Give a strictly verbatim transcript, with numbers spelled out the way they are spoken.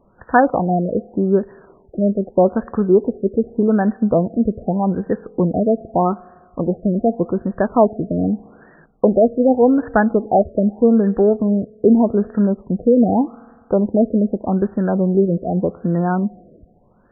Falschannahme ist, die in unserer Gesellschaft kursiert, dass wirklich viele Menschen denken, Beton an sich ist unersetzbar. Und das finde ich ja wirklich nicht der Fall zu sein. Und das wiederum spannt jetzt auch den Film den Bogen inhaltlich zum nächsten Thema, denn ich möchte mich jetzt auch ein bisschen mehr den Lösungsansätzen nähern.